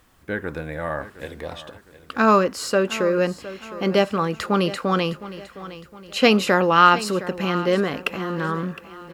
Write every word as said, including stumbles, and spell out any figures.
bigger than they are at Augusta. Oh, it's so true, and and definitely twenty twenty changed our lives with the pandemic, and um,